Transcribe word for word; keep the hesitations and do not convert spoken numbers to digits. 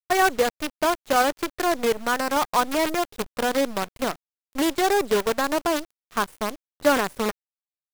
ବ୍ୟତୀତ ଚଳଚ୍ଚିତ୍ର ନିର୍ମାଣର ଅନ୍ୟାନ୍ୟ କ୍ଷେତ୍ରରେ ମଧ୍ୟ ନିଜର ଯୋଗଦାନ ପାଇଁ ହାସନ ଜଣାଶୁଣା।